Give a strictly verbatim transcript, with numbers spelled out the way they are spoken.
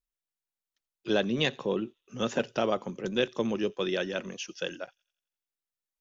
la Niña Chole no acertaba a comprender cómo yo podía hallarme en su celda.